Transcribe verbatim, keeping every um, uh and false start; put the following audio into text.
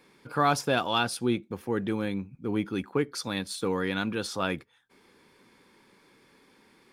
across that last week before doing the weekly quick slant story, and I'm just like,